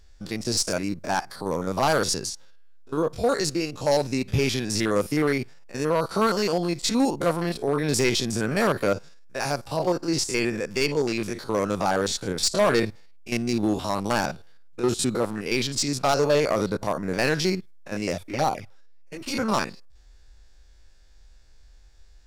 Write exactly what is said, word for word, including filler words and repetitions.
to study bat coronaviruses. The report is being called the Patient Zero Theory, and there are currently only two government organizations in America that have publicly stated that they believe the coronavirus could have started in the Wuhan lab. Those two government agencies, by the way, are the Department of Energy and the F B I. And keep in mind,